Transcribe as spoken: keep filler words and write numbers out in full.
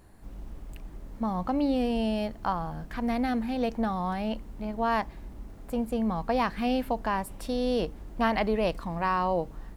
หมอก็มีคำแนะนำให้เล็กน้อยเรียกว่าจริงๆหมอก็อยากให้โฟกัสที่งานอดิเรกของเรา